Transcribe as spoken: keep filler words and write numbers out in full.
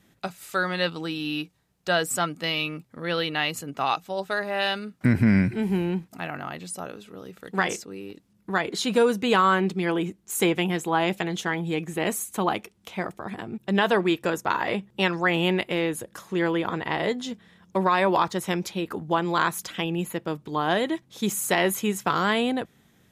affirmatively does something really nice and thoughtful for him. Mm-hmm. Mm-hmm. I don't know. I just thought it was really freaking right. sweet. Right. She goes beyond merely saving his life and ensuring he exists to, like, care for him. Another week goes by, and Rain is clearly on edge. Araya watches him take one last tiny sip of blood. He says he's fine.